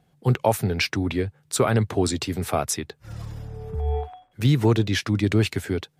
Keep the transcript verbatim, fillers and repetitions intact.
und offenen Studie zu einem positiven Fazit. Wie wurde die Studie durchgeführt?